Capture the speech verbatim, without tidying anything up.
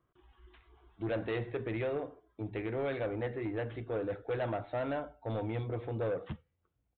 Durante este periodo integró el gabinete didáctico de la Escuela Massana como miembro fundador.